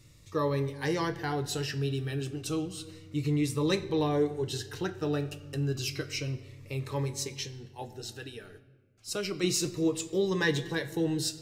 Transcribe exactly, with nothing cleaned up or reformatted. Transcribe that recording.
growing A I-powered social media management tools, you can use the link below or just click the link in the description and comment section of this video. SocialBeast supports all the major platforms